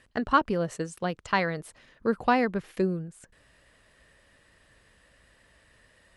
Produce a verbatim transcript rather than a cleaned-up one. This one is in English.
and populaces, like tyrants, require buffoons.